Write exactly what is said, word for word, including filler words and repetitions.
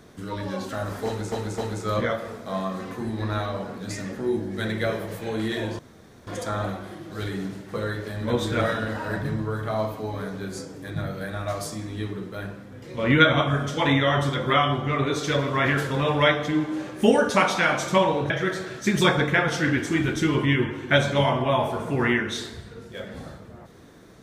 Really just trying to focus, focus, focus up, yep. um, improve on how, just improve. We've been together for four years. It's time to really put everything we learned, everything we worked hard for, and just end out, end out our season year with a bang. Well, you had one hundred twenty yards on the ground. We'll go to this gentleman right here, Khalil Wright, two, four touchdowns total. Hendricks, seems like the chemistry between the two of you has gone well for four years.